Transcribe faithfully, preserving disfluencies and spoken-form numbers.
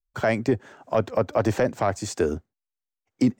omkring det, og, og, og det fandt faktisk sted. En